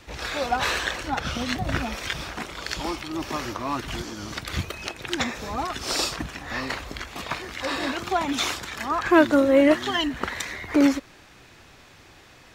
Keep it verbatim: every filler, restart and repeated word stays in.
Ora, no, che bello. Oltre non fare gocce, non può. Oh, good one. Oh, good one.